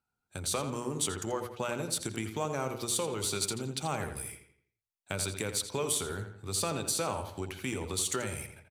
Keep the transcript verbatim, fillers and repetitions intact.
and some moons or dwarf planets could be flung out of the solar system entirely. As it gets closer, the Sun itself would feel the strain.